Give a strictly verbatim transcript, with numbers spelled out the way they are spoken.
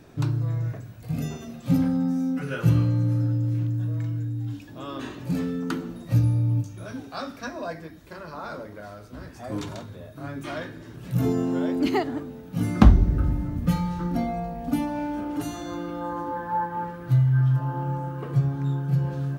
Or is that low? Um, I, I kind of liked it kind of high like that. It was nice. I loved it. High and tight, right?